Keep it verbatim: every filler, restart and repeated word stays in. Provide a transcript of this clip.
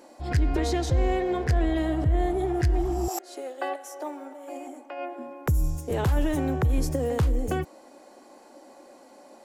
Tu peux chercher le nom de le chérie, laisse tomber. Les rageux nous pistent.